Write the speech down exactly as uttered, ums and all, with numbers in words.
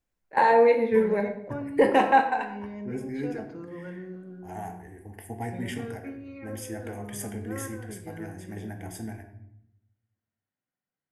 Ah oui, je vois. les poignets Vous voyez ce que je veux dire? naturels. Voilà, mais faut, faut pas être méchant quand même. Même si un peu- en plus ça peut blesser et tout, c'est pas bien. J'imagine la personne, elle,